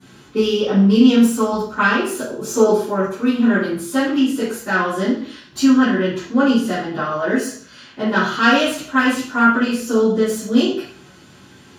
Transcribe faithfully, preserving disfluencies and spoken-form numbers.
The medium sold price sold for three hundred seventy-six thousand two hundred twenty-seven dollars. And the highest priced property sold this week